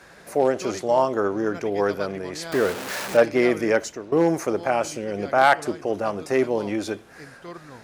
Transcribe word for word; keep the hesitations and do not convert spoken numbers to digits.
four inches longer rear door than the Spirit. That gave the extra room for the passenger in the back to pull down the table and use it